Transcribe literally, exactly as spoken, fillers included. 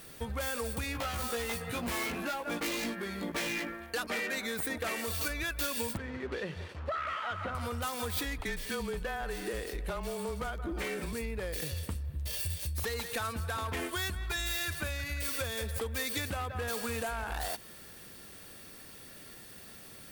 Around and we run, baby, come on, love with me, baby. Like my biggest thing, I'ma swing it to my baby. Come along and shake it to me, daddy, yeah. Come on and rock it with me, there. Say, come down with me, baby. So big it up there with I.